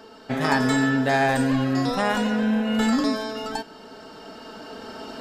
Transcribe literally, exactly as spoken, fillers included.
ทันดันทัน